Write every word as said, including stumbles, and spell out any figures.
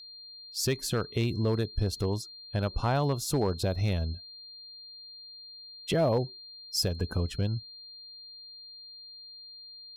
six or eight loaded pistols, and a pile of swords at hand. "Joe," said the coachman.